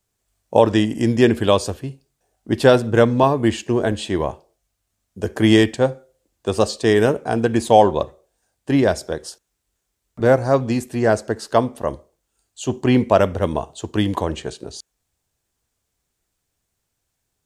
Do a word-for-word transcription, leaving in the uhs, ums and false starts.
or the Indian philosophy, which has Brahma, Vishnu and Shiva, the creator, the sustainer and the dissolver, three aspects. Where have these three aspects come from? Supreme Parabrahma, Supreme Consciousness.